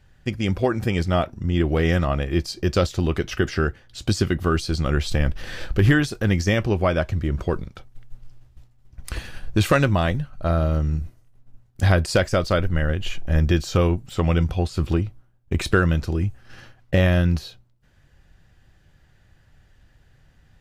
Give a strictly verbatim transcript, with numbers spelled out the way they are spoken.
I think the important thing is not me to weigh in on it. It's it's us to look at Scripture, specific verses, and understand. But here's an example of why that can be important. This friend of mine um, had sex outside of marriage and did so somewhat impulsively, experimentally, and